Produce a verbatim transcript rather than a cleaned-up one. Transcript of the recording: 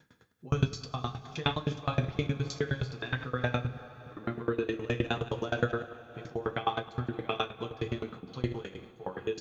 was uh, challenged by the king of Assyria, Sennacherib. Remember, they laid out the letter before God, turned to God, and looked to him completely for his